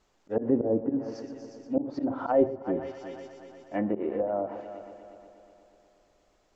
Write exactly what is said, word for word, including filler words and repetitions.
where the vehicles moves in high speed and uh,